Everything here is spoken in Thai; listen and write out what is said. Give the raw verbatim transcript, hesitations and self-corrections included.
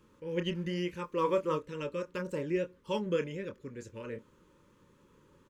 โอ้ยินดีครับเราก็เราทางเราก็ตั้งใจเลือกห้องเบอร์นี้ให้กับคุณโดยเฉพาะเลย